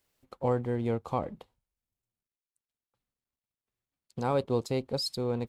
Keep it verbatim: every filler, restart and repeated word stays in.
order your card. Now it will take us to an